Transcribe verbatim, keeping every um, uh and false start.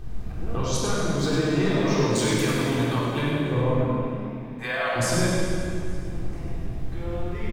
Alors j'espère que vous allez bien aujourd'hui, car on est en pleine couronne. Et alors, on célèbre